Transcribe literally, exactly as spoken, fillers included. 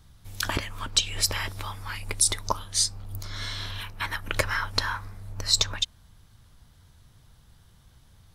I didn't want to use the headphone mic, it's too close. And that would come out, um, there's too much